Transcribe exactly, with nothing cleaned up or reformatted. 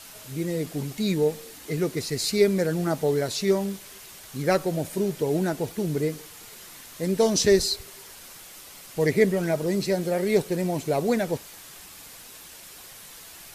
viene de cultivo, es lo que se siembra en una población y da como fruto una costumbre. Entonces, por ejemplo, en la provincia de Entre Ríos tenemos la buena costumbre